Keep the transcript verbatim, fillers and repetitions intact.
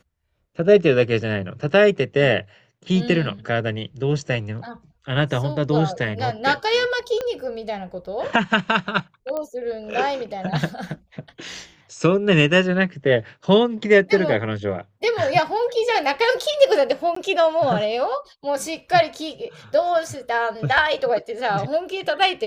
叩いてるだけじゃないの。叩いてて、聞いてるの、うん、体に。どうしたいの？ あ, あなた本当はどうしたいのって。中山筋肉みたいなことどうするんだいみたいな。そんなネタじゃなくて、本気でやってるから、彼女は。でも、いや、本気じゃない。中山筋肉だって本気のもうあれよ。もうしっかりき、どうしたんだいとか言ってさ、本気で叩いて